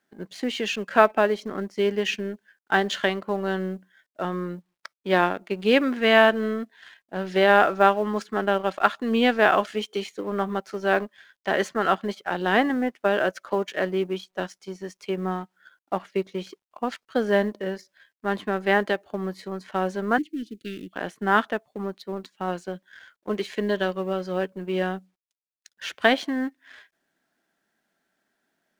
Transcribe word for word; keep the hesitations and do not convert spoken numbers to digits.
psychischen, körperlichen und seelischen Einschränkungen, ähm, ja, gegeben werden. Äh, wer warum muss man darauf achten? Mir wäre auch wichtig, so noch mal zu sagen, da ist man auch nicht alleine mit, weil als Coach erlebe ich, dass dieses Thema auch wirklich oft präsent ist, manchmal während der Promotionsphase, manchmal sogar auch erst nach der Promotionsphase. Und ich finde, darüber sollten wir sprechen.